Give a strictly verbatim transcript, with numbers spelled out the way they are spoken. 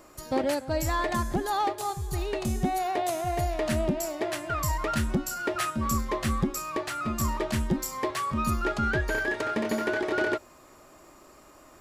তোরে কইরা রাখলো মন্দিরে